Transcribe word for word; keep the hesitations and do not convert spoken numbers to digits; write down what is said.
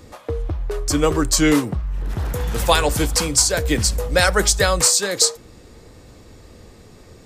to number two. The final fifteen seconds. Mavericks down six.